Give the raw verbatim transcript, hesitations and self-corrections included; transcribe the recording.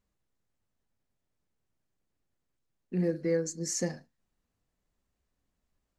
Meu Deus do céu.